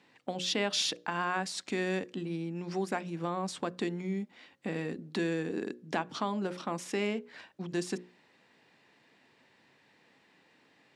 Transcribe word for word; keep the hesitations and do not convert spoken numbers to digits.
On cherche à ce que les nouveaux arrivants soient tenus euh, de, d'apprendre le français ou de se